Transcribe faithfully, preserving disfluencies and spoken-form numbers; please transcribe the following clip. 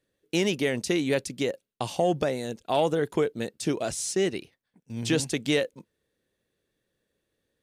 any guarantee, you have to get a whole band, all their equipment to a city mm-hmm. just to get